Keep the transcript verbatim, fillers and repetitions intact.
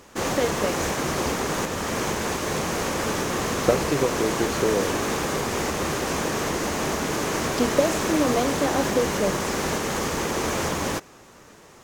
Perfect. Plastik auf Reflexion. Die besten Momente auf Reflex.